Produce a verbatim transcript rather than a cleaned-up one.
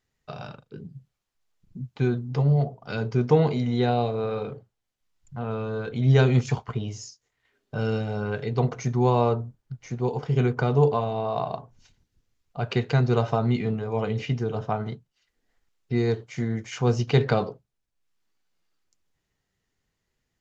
Euh, dedans, euh, dedans, il y a, euh, euh, il y a une surprise. Euh, et donc, tu dois, tu dois offrir le cadeau à, à quelqu'un de la famille, une, voilà, une fille de la famille. Et tu choisis quel cadeau.